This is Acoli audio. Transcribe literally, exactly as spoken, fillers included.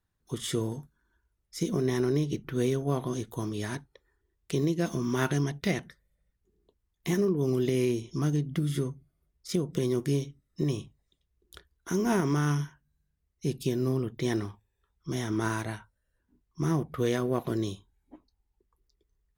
ocoo ci oneno ni gitweye woko i kom yat kiniga omake matek. En olwongo lee magi ducu ci openyogi ni anga ma i kinu lutino me amara ma otweya woko ni?